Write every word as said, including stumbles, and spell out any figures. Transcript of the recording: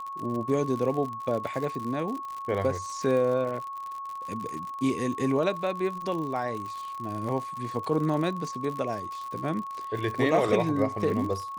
وبيقعد يضربه بحاجة في دماغه. بس الولد بقى بيفضل عايش، ما هو بيفكروا ان هو مات بس بيفضل عايش. تمام. الاثنين ولا واحد واحد منهم بس؟